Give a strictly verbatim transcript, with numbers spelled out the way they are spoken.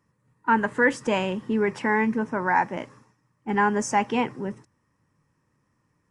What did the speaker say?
On the first day he returned with a rabbit, and on the second with